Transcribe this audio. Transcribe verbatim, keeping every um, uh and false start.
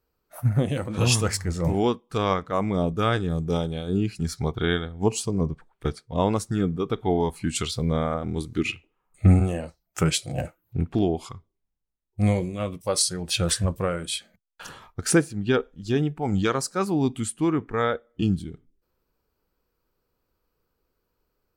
Я бы даже так сказал. Вот так. А мы Адани, Адани, а их не смотрели. Вот что надо покупать. А у нас нет, да, такого фьючерса на Мосбирже? Нет, точно нет. Ну, плохо. Ну, надо посыл сейчас направить. А, кстати, я, я не помню, я рассказывал эту историю про Индию.